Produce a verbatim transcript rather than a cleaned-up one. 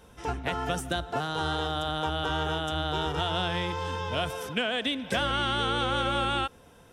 Etwas dabei. Öffne den Garten.